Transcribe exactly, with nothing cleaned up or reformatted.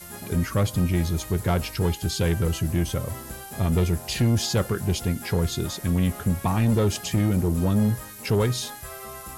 and trust in Jesus with God's choice to save those who do so. Um, those are two separate, distinct choices. And when you combine those two into one choice,